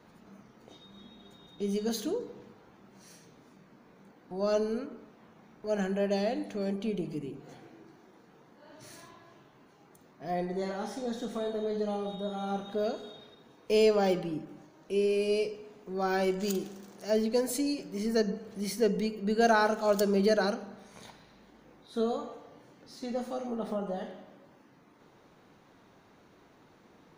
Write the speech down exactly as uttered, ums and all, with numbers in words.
is equals to one one hundred twenty degree, and they are asking us to find the measure of the arc A Y B. A Y B. As you can see, this is a this is the big bigger arc or the major arc. So see the formula for that.